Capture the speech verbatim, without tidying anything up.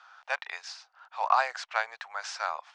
That is how I explain it to myself.